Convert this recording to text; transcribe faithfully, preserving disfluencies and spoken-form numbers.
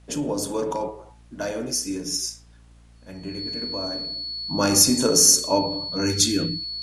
Statue was work of Dionysius and dedicated by Misitheus of Rhegium.